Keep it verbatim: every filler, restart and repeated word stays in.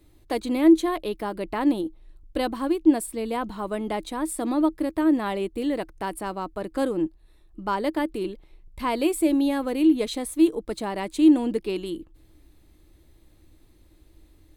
तज्ञांच्या एका गटाने प्रभावित नसलेल्या भावंडाच्या समवक्रता नाळेतील रक्ताचा वापर करून बालकातील थॅलेसेमियावरील यशस्वी उपचाराची नोंद केली.